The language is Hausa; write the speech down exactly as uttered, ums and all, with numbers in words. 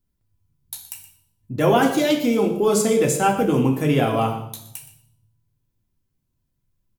Da wake ake yin ƙosai da safe domin karyawa.